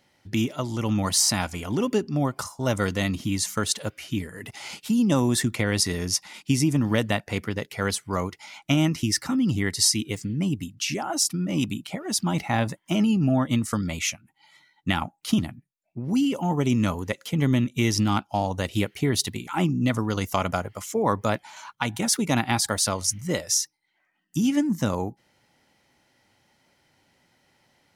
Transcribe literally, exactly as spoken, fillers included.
be a little more savvy, a little bit more clever than he's first appeared. He knows who Karras is. He's even read that paper that Karras wrote, and he's coming here to see if maybe, just maybe, Karras might have any more information. Now, Keenan, we already know that Kinderman is not all that he appears to be. I never really thought about it before, but I guess we got to ask ourselves this. Even though